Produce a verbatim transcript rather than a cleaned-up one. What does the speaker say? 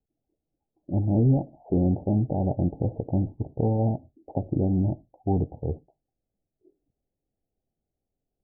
En ella se enfrenta a la empresa constructora brasileña Odebrecht.